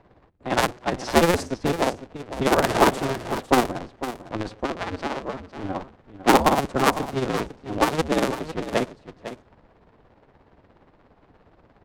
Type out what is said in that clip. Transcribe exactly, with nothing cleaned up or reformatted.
And I, I'd say this to people, if you're watching this program, when this program is over, you know, go home, turn off the T V, and what you do is you take